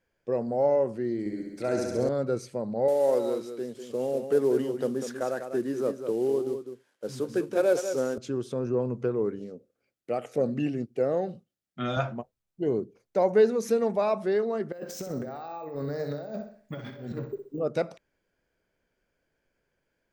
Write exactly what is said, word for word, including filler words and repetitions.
promove, traz bandas famosas, tem som, Pelourinho também se caracteriza todo. É super interessante o São João no Pelourinho. Para a família, então, é. Talvez você não vá ver uma Ivete Sangalo, né? né? Até